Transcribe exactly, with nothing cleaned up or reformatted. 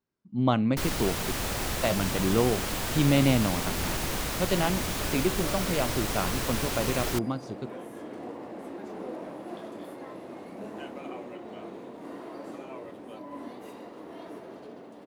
มันไม่ใช่ตัวคุณ แต่มันเป็นโลกที่ไม่แน่นอนต่างหาก เพราะฉะนั้นสิ่งที่คุณต้องพยายามสื่อสารให้คนทั่วไปได้รับรู้มากที่สุดก็